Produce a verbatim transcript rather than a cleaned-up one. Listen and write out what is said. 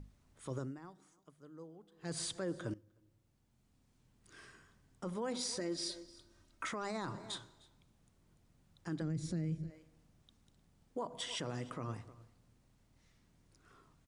For the mouth of the Lord has spoken. A voice says, cry out. And I say, what shall I cry?